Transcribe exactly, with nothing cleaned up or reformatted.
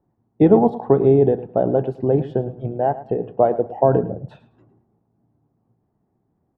It was created by legislation enacted by the Parliament.